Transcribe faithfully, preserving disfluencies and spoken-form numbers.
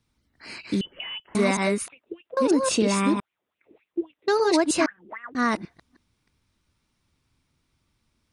椅子动了起来，跟我抢啊！